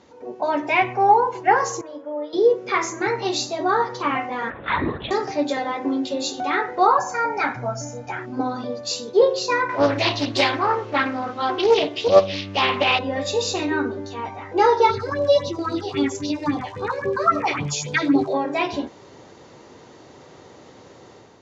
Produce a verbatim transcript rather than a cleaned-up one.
اردک گفت راست میگویی، پس من اشتباه کردم. چون خجالت میکشیدم باز هم نپرسیدم. ماهیچی. یک شب اردک جوان و مرغابی پیر در دریاچه شنا میکردند. ناگهان یک ماهی از کنار آن رد شد، اما اردک